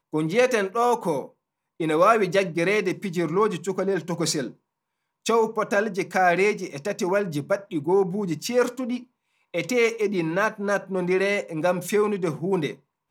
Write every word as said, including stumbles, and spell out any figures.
ko njiyeten ɗo ko ina wawi jaggerede pijirloji cukalel tokosel cowpotalji kareji e tatiwalji baɗɗi goobuji certuɗi e te eɗi natnatnodire ngam fewnude hunde